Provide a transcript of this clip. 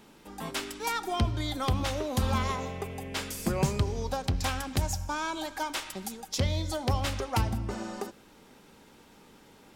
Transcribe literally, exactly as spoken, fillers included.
There won't be no moonlight. We'll know that time has finally come, and he'll change the wrong to right.